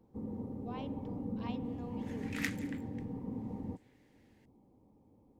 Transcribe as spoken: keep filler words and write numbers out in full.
Why do I know you?